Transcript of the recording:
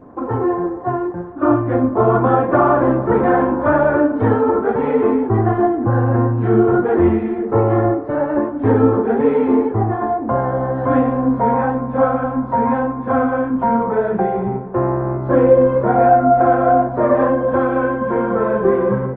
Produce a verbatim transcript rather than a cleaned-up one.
Looking for my darling, swing and turn, Jubilee, live and learn, Jubilee, swing and turn, Jubilee, live and learn. Swing, swing and turn, swing and turn, Jubilee. Swing, swing and turn, swing and turn, Jubilee.